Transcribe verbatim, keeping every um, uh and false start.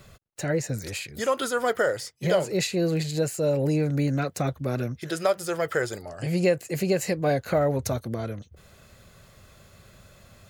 Tyrese has issues. You don't deserve my prayers. You he don't. has issues. We should just uh, leave him be and not talk about him. He does not deserve my prayers anymore. If he gets if he gets hit by a car, we'll talk about him.